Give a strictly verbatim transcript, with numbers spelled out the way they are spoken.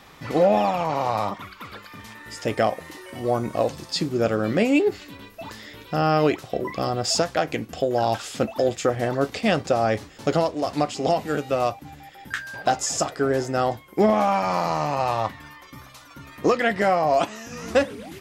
Oh! Let's take out one of the two that are remaining. Uh, wait, hold on a sec. I can pull off an Ultra Hammer, can't I? Look how much longer the that sucker is now. Ah! Look at it go!